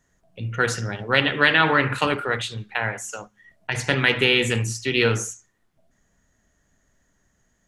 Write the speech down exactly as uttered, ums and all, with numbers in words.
in person right now. Right now, right now we're in color correction in Paris, so I spend my days in studios